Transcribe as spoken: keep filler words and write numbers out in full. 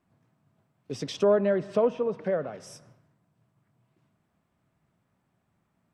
this extraordinary socialist paradise